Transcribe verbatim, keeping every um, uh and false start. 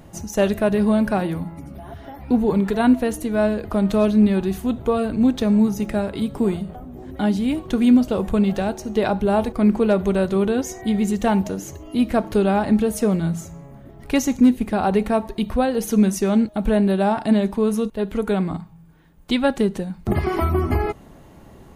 cerca de Huancayo. Hubo un gran festival con torneo de fútbol, mucha música y cuy. Allí tuvimos la oportunidad de hablar con colaboradores y visitantes y capturar impresiones. ¿Qué significa A D C A P y cuál es su misión? Aprenderá en el curso del programa. Divertite.